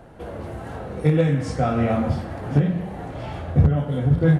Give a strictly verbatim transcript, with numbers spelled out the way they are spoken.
Helenska, digamos, ¿sí? Esperamos que les guste.